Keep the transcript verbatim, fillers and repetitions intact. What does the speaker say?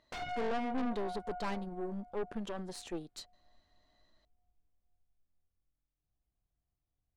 The long windows of the dining room opened on the street.